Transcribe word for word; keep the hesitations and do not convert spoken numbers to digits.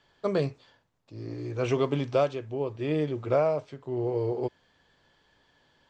também. Que a jogabilidade é boa dele, o gráfico,